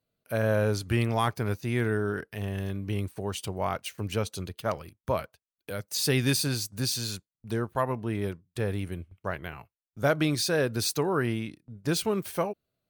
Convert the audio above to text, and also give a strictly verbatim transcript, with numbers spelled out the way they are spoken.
as being locked in a theater and being forced to watch From Justin to Kelly. But I'd say this is, this is, they're probably a dead even right now. That being said, the story, this one felt